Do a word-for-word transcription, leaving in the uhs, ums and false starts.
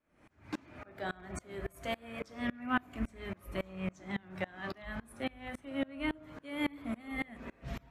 We're going to the stage and we're walking to the stage and we're going down the stairs. Here we go, yeah.